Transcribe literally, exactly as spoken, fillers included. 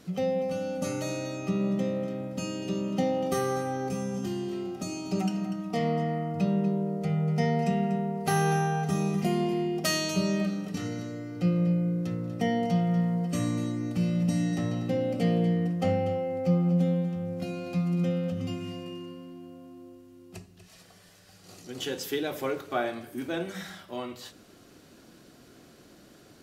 Ich wünsche jetzt viel Erfolg beim Üben und